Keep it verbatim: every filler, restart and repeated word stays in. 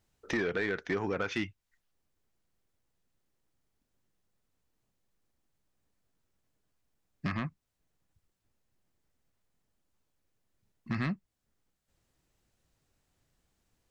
divertido, era divertido jugar así. Ujú, ujú.